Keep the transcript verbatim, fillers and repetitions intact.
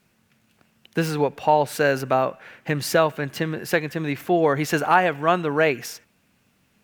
This is what Paul says about himself in Tim- Second Timothy four. He says, I have run the race.